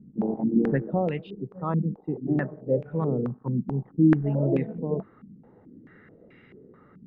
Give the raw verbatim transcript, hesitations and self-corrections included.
The college decided to ebb their plan from increasing their following.